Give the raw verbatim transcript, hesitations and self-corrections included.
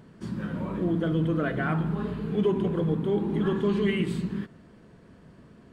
o doutor delegado, o doutor promotor e o doutor juiz.